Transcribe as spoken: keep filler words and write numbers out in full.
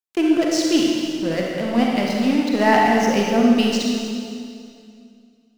Nothing but speak, Hood, and went as near to that as a dumb beast